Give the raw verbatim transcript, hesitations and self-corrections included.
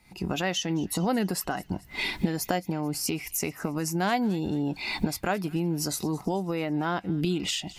який вважає, що ні, цього недостатньо. Недостатньо усіх цих визнань, і насправді він заслуговує на більше.